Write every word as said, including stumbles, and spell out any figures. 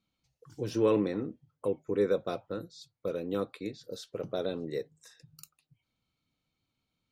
Usualment, el puré de papes per a nyoquis es prepara amb llet.